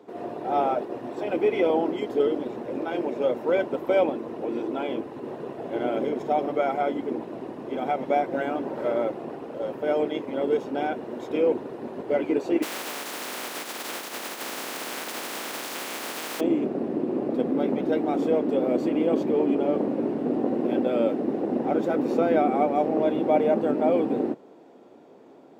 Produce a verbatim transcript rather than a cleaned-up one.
I seen a video on YouTube. His name was uh, Fred the Felon was his name, and uh, he was talking about how you can, you know, have a background, uh, uh, felony, you know, this and that, and still got to get a C D to make me take myself to uh, C D L school, you know, and uh, I just have to say I, I, I want to let anybody out there know that